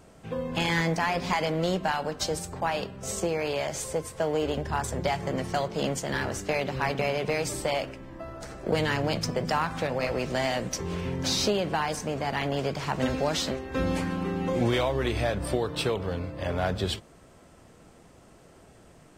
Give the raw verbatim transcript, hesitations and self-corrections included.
And I had had amoeba, which is quite serious. It's the leading cause of death in the Philippines, and I was very dehydrated, very sick. When I went to the doctor where we lived, she advised me that I needed to have an abortion. We already had four children, and I just